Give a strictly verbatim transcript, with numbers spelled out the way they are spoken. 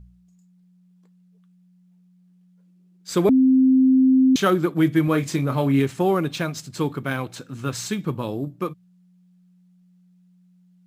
So when show that we've been waiting the whole year for, and a chance to talk about the Super Bowl, but